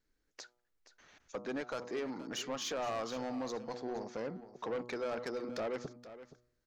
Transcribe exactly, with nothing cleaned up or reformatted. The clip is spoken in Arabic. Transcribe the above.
فالدنيا كانت ايه مش ماشية زي ما هم ظبطوها، فاهم؟ وكمان كده كده انت عارف